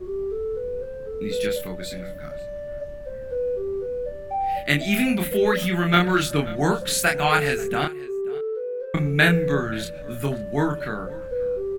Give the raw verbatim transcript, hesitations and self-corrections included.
He's just focusing on God. And even before he remembers the works that God has done, he remembers the worker